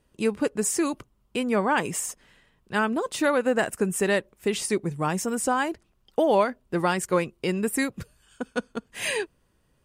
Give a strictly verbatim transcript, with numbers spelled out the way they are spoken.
you put the soup in your rice. Now, I'm not sure whether that's considered fish soup with rice on the side or the rice going in the soup.